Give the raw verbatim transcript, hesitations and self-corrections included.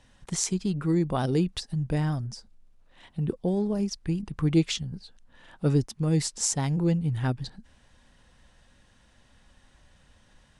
The city grew by leaps and bounds, and always beat the predictions of its most sanguine inhabitants.